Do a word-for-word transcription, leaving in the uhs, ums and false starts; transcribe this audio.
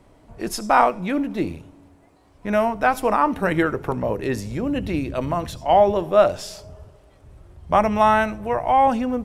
It's about unity. You know, that's what I'm here to promote, is unity amongst all of us. Bottom line, we're all human